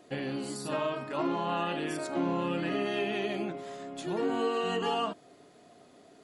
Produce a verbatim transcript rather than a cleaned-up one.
voice of God is calling to the